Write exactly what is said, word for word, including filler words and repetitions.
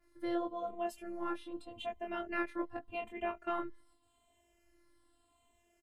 Available in Western Washington. Check them out, natural pet pantry dot com.